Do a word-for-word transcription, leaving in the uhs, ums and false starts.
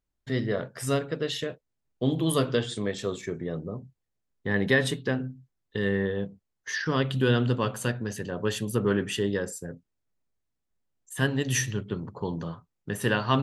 Veya kız arkadaşı onu da uzaklaştırmaya çalışıyor bir yandan. Yani gerçekten eee, şu anki dönemde baksak mesela başımıza böyle bir şey gelse sen ne düşünürdün bu konuda? Mesela